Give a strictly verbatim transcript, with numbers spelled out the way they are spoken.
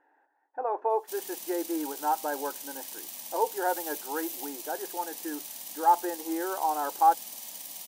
Hello folks, this is J B with Not By Works Ministry. I hope you're having a great week. I just wanted to drop in here on our podcast